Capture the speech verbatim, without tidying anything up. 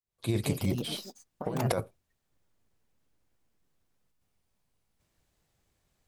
كتير كتير كتير. كتير. وانت؟